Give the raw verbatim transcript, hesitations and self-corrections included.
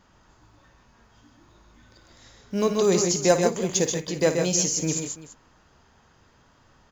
ну то есть тебя выключат у тебя в месяц не